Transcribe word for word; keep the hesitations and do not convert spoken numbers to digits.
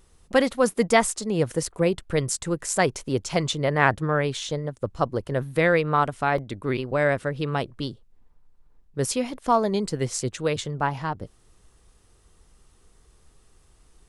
But it was the destiny of this great prince to excite the attention and admiration of the public in a very modified degree wherever he might be. Monsieur had fallen into this situation by habit.